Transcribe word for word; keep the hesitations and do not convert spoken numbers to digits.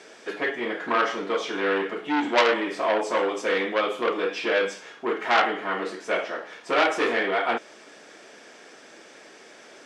depicting in a commercial industrial area, but used widely also, let's say, in well floodlit sheds with carbon cameras, et cetera. So that's it anyway. And